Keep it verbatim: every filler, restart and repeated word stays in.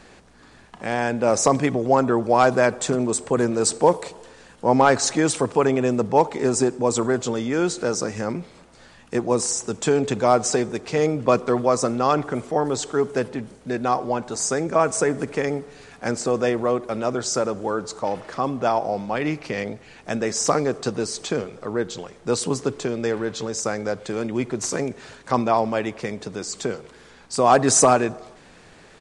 And uh, some people wonder why that tune was put in this book. Well, my excuse for putting it in the book is it was originally used as a hymn. It was the tune to God Save the King, but there was a nonconformist group that did, did not want to sing God Save the King, and so they wrote another set of words called Come Thou Almighty King, and they sung it to this tune originally. This was the tune they originally sang that to, and we could sing Come Thou Almighty King to this tune. So I decided